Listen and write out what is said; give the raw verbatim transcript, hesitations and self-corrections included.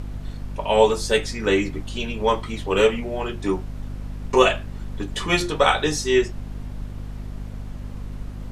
for all the sexy ladies, bikini, one piece, whatever you want to do. But the twist about this is